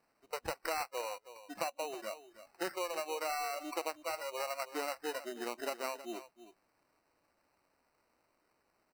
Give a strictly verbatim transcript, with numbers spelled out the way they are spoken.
mi fa attaccato, mi fa paura. Questo lavora, Luca Pastano lavora la mattina e la sera, quindi non ci ragiamo più.